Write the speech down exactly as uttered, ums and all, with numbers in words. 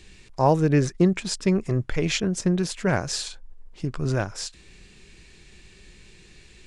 All that is interesting in patience in distress, he possessed.